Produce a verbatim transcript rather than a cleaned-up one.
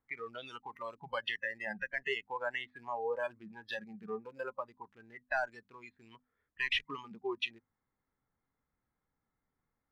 రెండు వందల కోట్ల వరకు బడ్జెట్ అయింది. అంతకంటే ఎక్కువగానే ఈ సినిమా ఓవరాల్ బిజినెస్ జరిగింది. రెండు వందల పది కోట్ల నెట్ టార్గెట్ తో ఈ సినిమా ప్రేక్షకుల ముందుకు వచ్చింది.